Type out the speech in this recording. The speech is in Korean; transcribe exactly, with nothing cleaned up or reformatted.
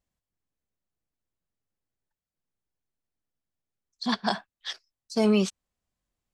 재미있